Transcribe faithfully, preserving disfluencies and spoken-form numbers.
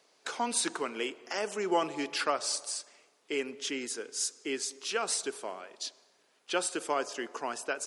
Consequently, everyone who trusts in Jesus is justified. Justified through Christ. That's